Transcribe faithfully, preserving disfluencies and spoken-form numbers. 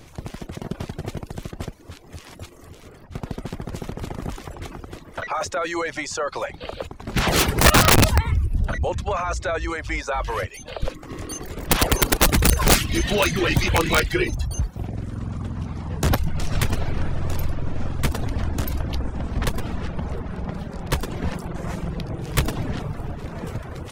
Hostile U A V circling. Multiple hostile U A Vs operating. Deploy U A V on my grid.